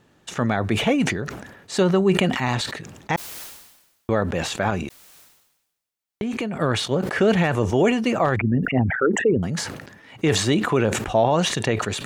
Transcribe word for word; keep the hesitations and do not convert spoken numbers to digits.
from our behavior so that we can ask our best value. Zeke and Ursula could have avoided the argument and hurt feelings if Zeke would have paused to take responsibility